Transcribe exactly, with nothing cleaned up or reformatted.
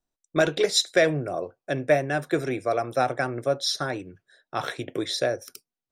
Mae'r glist fewnol yn bennaf gyfrifol am ddarganfod sain a chydbwysedd.